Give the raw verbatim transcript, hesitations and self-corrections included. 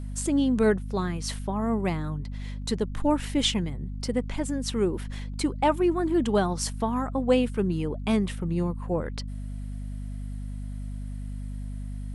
Singing bird flies far around, to the poor fisherman, to the peasant's roof, to everyone who dwells far away from you and from your court.